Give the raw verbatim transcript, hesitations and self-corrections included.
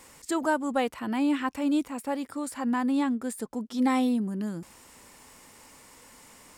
जौगाबोबाय थानाय हाथाइनि थासारिखौ सान्नानै आं गोसोखौ गिनाय मोनो।